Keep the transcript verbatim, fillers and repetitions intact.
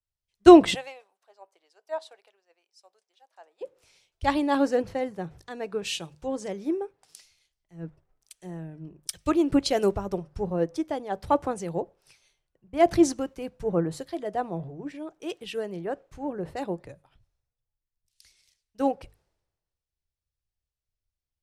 Donc, je vais vous présenter les auteurs sur lesquels vous avez sans doute déjà travaillé. Karina Rosenfeld, à ma gauche, pour Zalim. Euh, euh, Pauline Pucciano, pardon, pour euh, Titania trois point zéro. Béatrice Beauté pour Le secret de la dame en rouge. Et Joanne Elliott pour Le fer au cœur. Donc,